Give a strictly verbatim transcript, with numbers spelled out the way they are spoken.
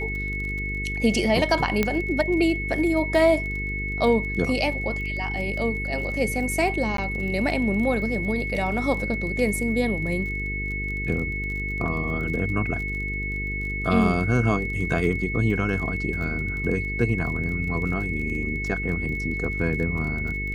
Thì chị thấy là các bạn ấy vẫn vẫn đi vẫn đi ok. Ừ, Dạ. thì em cũng có thể là ấy ừ, em có thể xem xét là nếu mà em muốn mua thì có thể mua những cái đó nó hợp với cả túi tiền sinh viên của mình. Dạ. Ờ, để em nốt lại. Ờ, Ừ. thế thôi, hiện tại em chỉ có nhiêu đó để hỏi chị. Ờ, để tới khi nào mà em qua bên đó thì chắc em hẹn chị cà phê để mà